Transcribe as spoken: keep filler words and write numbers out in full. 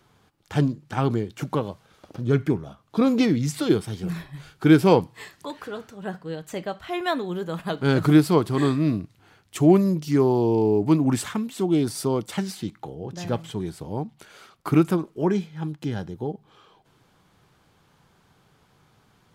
단 다음에 주가가 한 십 배 올라. 그런 게 있어요, 사실은. 그래서 꼭 그렇더라고요. 제가 팔면 오르더라고요. 네, 그래서 저는 좋은 기업은 우리 삶 속에서 찾을 수 있고 네. 지갑 속에서 그렇다면 오래 함께 해야 되고